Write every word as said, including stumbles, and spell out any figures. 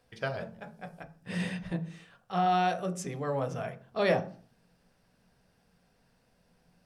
Tied. uh, let's see, where was I? Oh, yeah.